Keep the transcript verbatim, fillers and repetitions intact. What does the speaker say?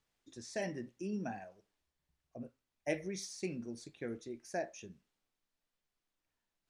to send an email on every single security exception.